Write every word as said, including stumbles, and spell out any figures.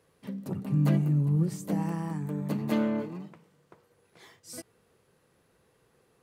Porque me gusta.